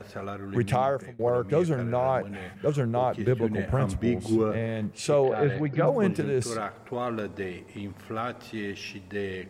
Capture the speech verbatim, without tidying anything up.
retire from work. Those are not those are not biblical principles. And so as we go into this